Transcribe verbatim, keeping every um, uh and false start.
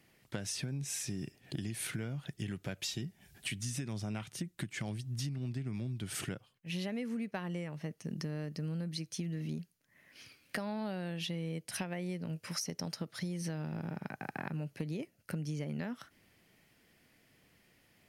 passionne, c'est les fleurs et le papier. Tu disais dans un article que tu as envie d'inonder le monde de fleurs. J'ai jamais voulu parler en fait de, de mon objectif de vie. Quand euh, j'ai travaillé donc pour cette entreprise euh, à Montpellier comme designer,